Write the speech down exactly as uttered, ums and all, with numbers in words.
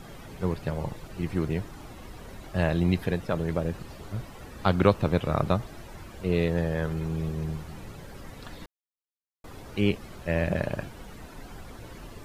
Noi portiamo i rifiuti. Eh, l'indifferenziato mi pare a Grotta Ferrata. E, e eh,